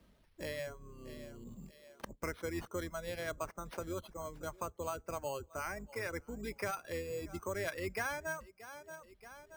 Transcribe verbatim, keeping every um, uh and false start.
ehm, ehm, preferisco rimanere abbastanza veloce come abbiamo fatto l'altra volta. Anche Repubblica eh, di Corea e Ghana